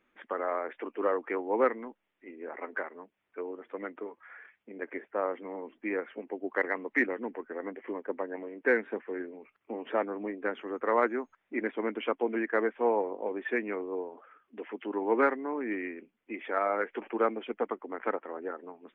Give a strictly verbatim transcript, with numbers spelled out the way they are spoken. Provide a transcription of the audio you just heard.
para estruturar o que é o goberno e arrancar, non? Eu, neste momento, inda que estás nos días un pouco cargando pilas, non? Porque realmente foi unha campaña moi intensa, foi uns, uns anos moi intensos de traballo, e neste momento xa pondolle cabeza ao, ao diseño do, do futuro goberno e, e xa estruturándose para comenzar a traballar, non?